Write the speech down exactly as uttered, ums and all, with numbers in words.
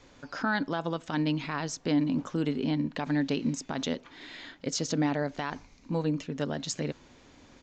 Our current level of funding has been included in Governor Dayton's budget. It's just a matter of that moving through the legislative.